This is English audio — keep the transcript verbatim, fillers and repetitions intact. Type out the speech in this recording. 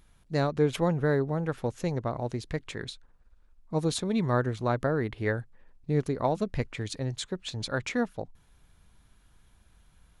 Now, there's one very wonderful thing about all these pictures. Although so many martyrs lie buried here, nearly all the pictures and inscriptions are cheerful.